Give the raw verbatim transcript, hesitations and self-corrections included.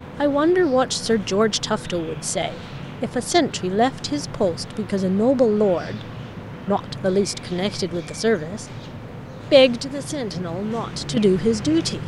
I wonder what Sir George Tufto would say if a sentry left his post because a noble lord, not the least connected with the service, begged the sentinel not to do his duty.